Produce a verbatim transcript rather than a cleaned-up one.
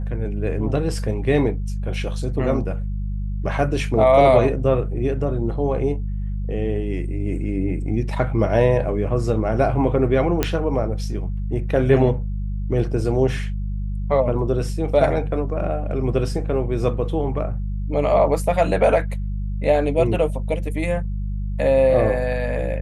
كان المدرس كان جامد، كان شخصيته مم. جامدة. محدش من الطلبة اه. يقدر يقدر ان هو ايه، إيه، ي- ي- يضحك معاه او يهزر معاه. لا، هم كانوا بيعملوا مشاغبة مع نفسهم، يتكلموا، مم. ما يلتزموش. اه. فالمدرسين فعلا فاهم. كانوا بقى المدرسين كانوا بيظبطوهم بقى. ما انا اه بس خلي بالك، يعني برضه لو مم. فكرت فيها اه. آه